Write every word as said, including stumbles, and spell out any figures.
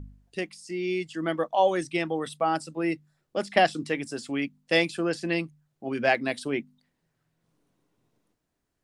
pick seeds. Remember, always gamble responsibly. Let's cash some tickets this week. Thanks for listening. We'll be back next week.